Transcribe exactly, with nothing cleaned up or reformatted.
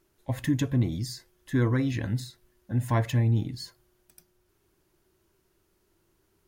of two Japanese, two Eurasians, and five Chinese.